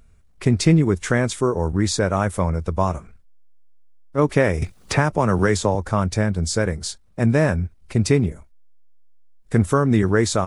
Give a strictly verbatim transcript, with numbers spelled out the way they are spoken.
Continue with transfer or reset iPhone at the bottom. OK, tap on Erase all content and settings, and then, continue. Confirm the erase